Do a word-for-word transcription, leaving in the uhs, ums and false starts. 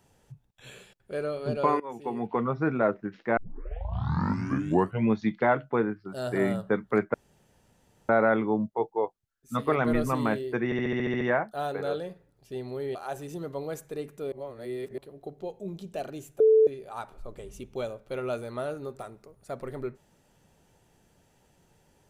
Pero, pero Supongo, sí. como conoces las escalas, el lenguaje musical, puedes este, interpretar algo un poco, no sí, con la misma sí, maestría. Ándale, pero... sí, muy bien. Así si me pongo estricto, de, bueno, que ocupo un guitarrista. Ah, pues ok, sí puedo, pero las demás no tanto. O sea, por ejemplo,